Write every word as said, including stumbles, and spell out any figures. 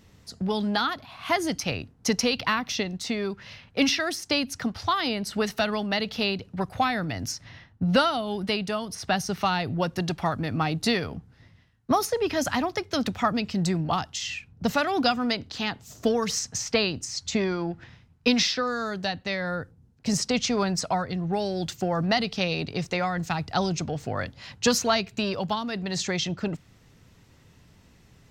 will not hesitate to take action to ensure states' compliance with federal Medicaid requirements, though they don't specify what the department might do. Mostly because I don't think the department can do much. The federal government can't force states to ensure that their constituents are enrolled for Medicaid if they are in fact eligible for it. Just like the Obama administration couldn't